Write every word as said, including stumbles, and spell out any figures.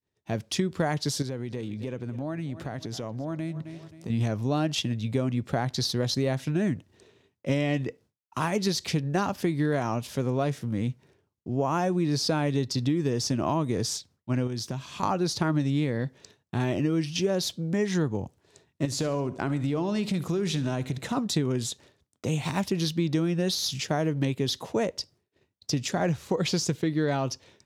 Have two practices every day. You get up in the morning, you practice all morning, then you have lunch, and then you go and you practice the rest of the afternoon. And I just could not figure out for the life of me why we decided to do this in August when it was the hottest time of the year, uh, and it was just miserable. And so, I mean, the only conclusion that I could come to was they have to just be doing this to try to make us quit, to try to force us to figure out